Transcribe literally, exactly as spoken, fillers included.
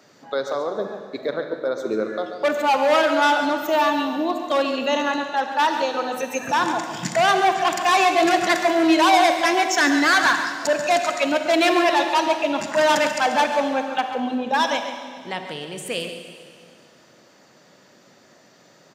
¿Toda esa orden y que recupera su libertad? Por favor, no, no sean injustos y liberen a nuestro alcalde, lo necesitamos. Todas nuestras calles de nuestras comunidades están hechas nada. ¿Por qué? Porque no tenemos el alcalde que nos pueda respaldar con nuestras comunidades. La P L C